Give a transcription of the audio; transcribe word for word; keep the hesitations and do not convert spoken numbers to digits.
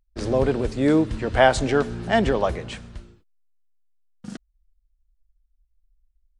is loaded with you, your passenger, and your luggage.